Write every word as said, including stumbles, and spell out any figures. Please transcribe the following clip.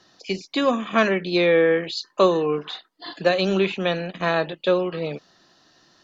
It's two hundred years old, the Englishman had told him.